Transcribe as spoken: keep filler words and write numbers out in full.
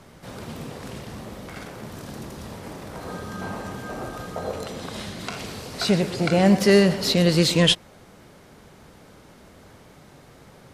senhora Presidente, senhoras e senhores